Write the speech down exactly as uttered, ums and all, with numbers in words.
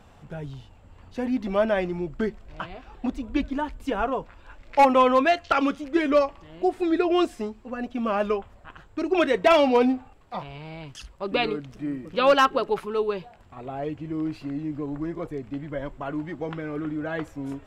Báyìí ṣé rí dìmánà ẹni mo gbé mo ti gbé kí láti àárọ̀ ọ̀nà ọ̀nà mẹ́ta mo ti gbé lọ kó fún mi lówó ń sìn ó bá ní kí n máa lọ torí kó mo dẹ̀ dáhùn mọ́ ni. ọ̀gbẹ́ni jẹ́wọ́ lápò ẹ̀ kó fún lówó ẹ̀. àlàyé kí ló ń ṣe yín gan gbogbo yín kò tẹ̀ débi báyẹn pariwo bí ìpọ́n mẹ́ran lórí ráìsì.